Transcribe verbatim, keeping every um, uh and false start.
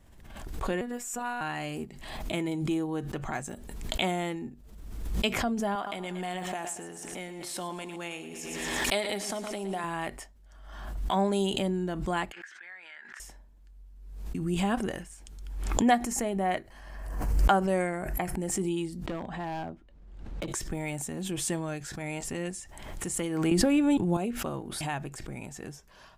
put it aside, and then deal with the present. And it comes out and it manifests in so many ways. And it's something that only in the Black experience we have this. Not to say that other ethnicities don't have experiences or similar experiences, to say the least, or even white folks have experiences.